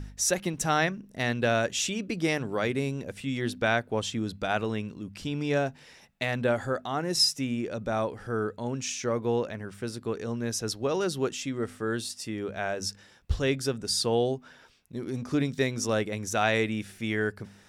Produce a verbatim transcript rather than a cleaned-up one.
second time, and uh, she began writing a few years back while she was battling leukemia. And uh, her honesty about her own struggle and her physical illness, as well as what she refers to as plagues of the soul, including things like anxiety, fear,